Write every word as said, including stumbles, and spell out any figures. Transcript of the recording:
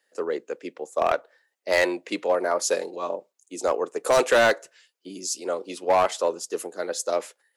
the rate that people thought. And people are now saying, well, he's not worth the contract. He's, you know, he's washed, all this different kind of stuff.